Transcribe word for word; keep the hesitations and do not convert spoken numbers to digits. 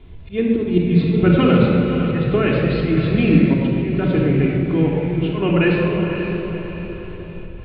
ciento dieciséis personas, esto es seis mil ochocientos setenta y cinco son hombres